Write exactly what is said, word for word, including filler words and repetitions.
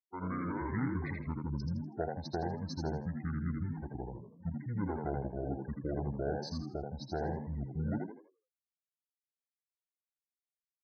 पाकिस्तान की सलामती के लिए भी खतरा है। तुर्की में नाकाम बगावत के फौरन बाद से पाकिस्तान की हुकूमत